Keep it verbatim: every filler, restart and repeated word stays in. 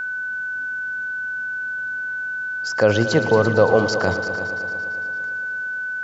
Скажите города Омска.